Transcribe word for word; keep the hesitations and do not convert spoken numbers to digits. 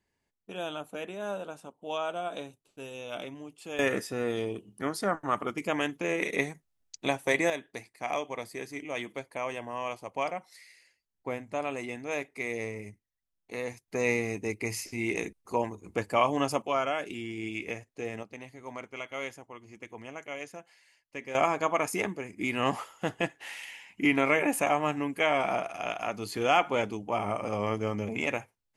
Mira, en la feria de la Zapuara, este, hay mucho, se, ¿cómo se llama? Prácticamente es la feria del pescado, por así decirlo. Hay un pescado llamado la Zapuara. Cuenta la leyenda de que, este, de que si eh, com- pescabas una zapuara y este, no tenías que comerte la cabeza, porque si te comías la cabeza, te quedabas acá para siempre y no, y no regresabas más nunca a, a- a tu ciudad, pues a tu, a- a donde, donde vinieras.